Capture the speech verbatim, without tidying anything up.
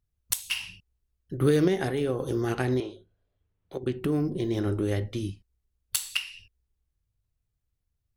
Dwe me aryo I makani obitum I neno dwe adi.